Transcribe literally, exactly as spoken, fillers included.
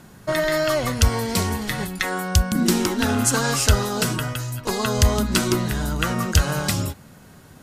Mina ngisahlola oh mina